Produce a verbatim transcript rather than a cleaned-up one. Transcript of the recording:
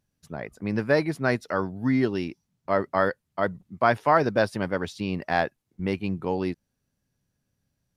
Knights. I mean, the Vegas Knights are really are are are by far the best team I've ever seen at making goalies